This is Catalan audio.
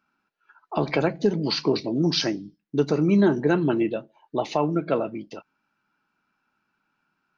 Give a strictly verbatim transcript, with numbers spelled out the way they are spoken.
El caràcter boscós del Montseny determina en gran manera la fauna que l'habita.